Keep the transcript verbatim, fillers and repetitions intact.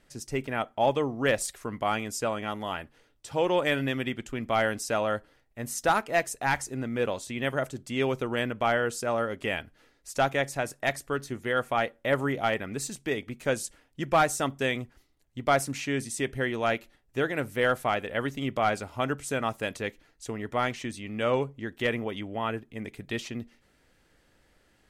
has taken out all the risk from buying and selling online. Total anonymity between buyer and seller. And StockX acts in the middle, so you never have to deal with a random buyer or seller again. StockX has experts who verify every item. This is big because you buy something, you buy some shoes, you see a pair you like, they're going to verify that everything you buy is one hundred percent authentic. So when you're buying shoes, you know you're getting what you wanted in the condition.